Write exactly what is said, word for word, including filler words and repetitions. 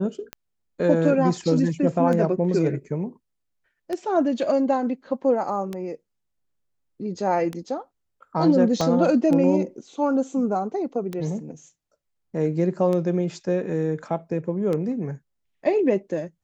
Ee, bir Fotoğrafçı sözleşme falan listesine de yapmamız bakıyorum. gerekiyor mu? Ve sadece önden bir kapora almayı rica edeceğim. Onun Ancak dışında bana ödemeyi bunun sonrasından da hı hı, yapabilirsiniz. e, geri kalan ödemeyi işte e, kartla yapabiliyorum değil mi? Elbette.